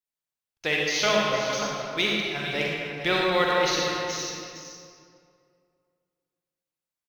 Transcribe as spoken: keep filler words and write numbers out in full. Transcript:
They'd shown them for some week and they billboard issued